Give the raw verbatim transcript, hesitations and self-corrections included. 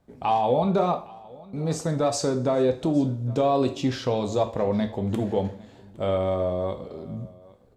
A onda mislim da, se, da je tu Dalić išao zapravo nekom drugom, uh,